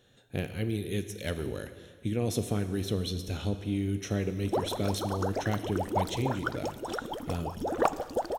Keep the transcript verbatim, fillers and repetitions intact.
I mean, it's everywhere. You can also find resources to help you try to make your spouse more attractive by changing them. Um,